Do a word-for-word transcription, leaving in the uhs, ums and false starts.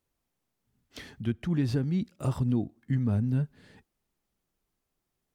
De tous les amis, Arnaud Humann